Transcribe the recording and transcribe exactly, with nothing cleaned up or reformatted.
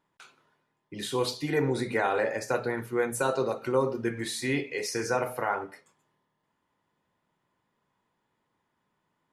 Il suo stile musicale è stato influenzato da Claude Debussy e César Franck.